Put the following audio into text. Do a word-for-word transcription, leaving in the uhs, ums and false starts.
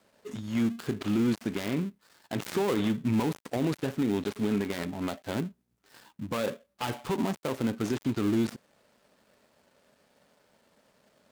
you could lose the game. And sure, you most almost definitely will just win the game on that turn. But I've put myself in a position to lose